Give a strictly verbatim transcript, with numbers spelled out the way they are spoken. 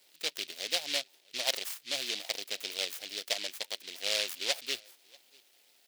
ثقيلها. دعنا نعرف ما هي محركات الغاز، هل هي تعمل فقط بالغاز لوحده